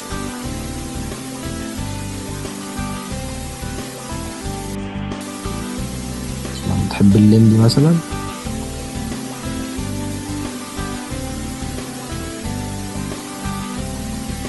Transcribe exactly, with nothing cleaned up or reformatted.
تحب الليمبي مثلا؟